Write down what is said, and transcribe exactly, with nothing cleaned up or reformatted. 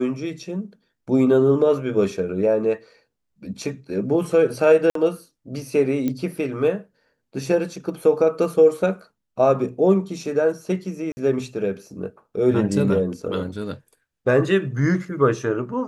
oyuncu için bu inanılmaz bir başarı. Yani çıktı bu say- saydığımız bir seri iki filmi dışarı çıkıp sokakta sorsak abi on kişiden sekizi izlemiştir hepsini. Öyle Bence diyeyim de. yani sana. Bence de. Bence büyük bir başarı bu